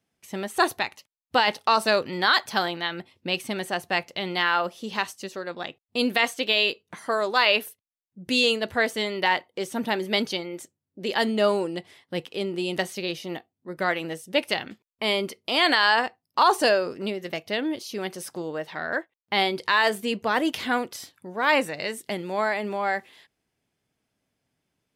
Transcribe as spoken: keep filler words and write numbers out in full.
him a suspect. But also not telling them makes him a suspect, and now he has to sort of, like, investigate her life, being the person that is sometimes mentioned, the unknown, like, in the investigation regarding this victim. And Anna also knew the victim. She went to school with her. And as the body count rises and more and more